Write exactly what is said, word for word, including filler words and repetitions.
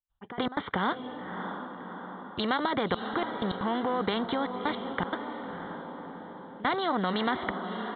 わかりますか？今までどのくらい日本語を勉強しましたか？何を飲みますか？